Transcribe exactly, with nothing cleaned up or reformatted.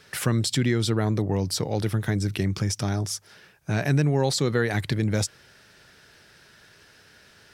from studios around the world, so all different kinds of gameplay styles. Uh, and then we're also a very active investor